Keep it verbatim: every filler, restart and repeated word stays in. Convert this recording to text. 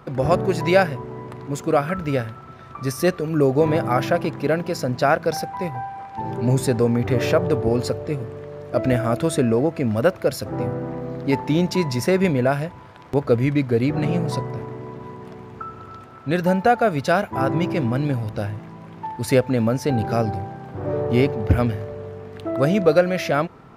बहुत कुछ दिया है, मुस्कुराहट दिया है, जिससे तुम लोगों में आशा के किरण के संचार कर सकते हो, मुंह से दो मीठे शब्द बोल सकते हो, अपने हाथों से लोगों की मदद कर सकते हो। ये तीन चीज़ जिसे भी मिला है वो कभी भी गरीब नहीं हो सकता। निर्धनता का विचार आदमी के मन में होता है, उसे अपने मन से निकाल दो, ये एक भ्रम है। वहीं बगल में श्याम